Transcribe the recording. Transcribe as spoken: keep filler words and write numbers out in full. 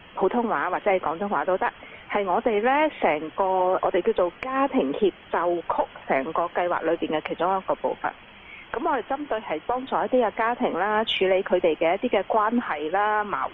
普通話或者係廣東話都得。係我哋咧成個我哋叫做家庭協奏曲成個計劃裏邊嘅其中一個部分。咁我哋針對係幫助一啲嘅家庭啦，處理佢哋嘅一啲嘅關係啦、矛